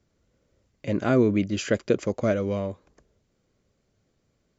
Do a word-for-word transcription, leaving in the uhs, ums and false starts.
and I will be distracted for quite A while